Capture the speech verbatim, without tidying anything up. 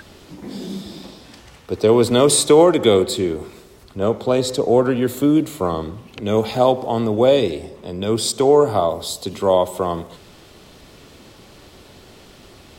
But there was no store to go to, no place to order your food from, no help on the way, and no storehouse to draw from.